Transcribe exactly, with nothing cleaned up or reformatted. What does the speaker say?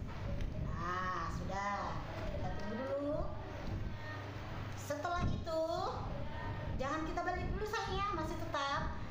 Nah, sudah. Kita tunggu dulu. Setelah itu, jangan kita balik dulu sayang ya, masih tetap